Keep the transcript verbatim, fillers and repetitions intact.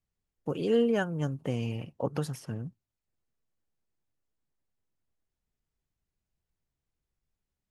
뭐 일, 이 학년 때 어떠셨어요?